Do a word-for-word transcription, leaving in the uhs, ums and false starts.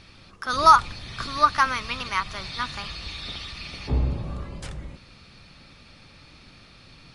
Cause look, cause look on my mini-map, there's nothing.